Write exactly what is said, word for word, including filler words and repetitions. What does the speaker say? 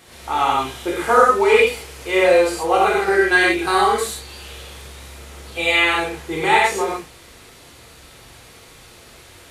Um, the curb weight is eleven hundred ninety pounds, and the maximum